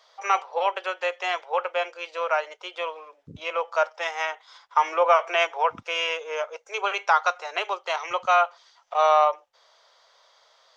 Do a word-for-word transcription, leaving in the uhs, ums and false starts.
अपना वोट जो देते हैं, वोट बैंक की जो राजनीति जो ये लोग करते हैं, हम लोग अपने वोट के इतनी बड़ी ताकत है, नहीं बोलते हैं हम लोग का आ,